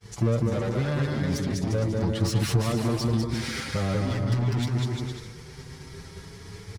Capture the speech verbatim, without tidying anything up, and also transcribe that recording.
Дорогая, естественно, получился флагманский.